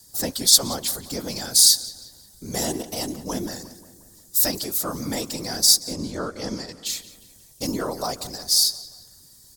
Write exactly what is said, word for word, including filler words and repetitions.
Thank you so much for giving us men and women. Thank you for making us in your image, in your likeness.